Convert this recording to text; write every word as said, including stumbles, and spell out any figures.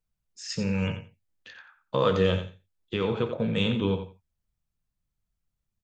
Sim, olha, eu recomendo.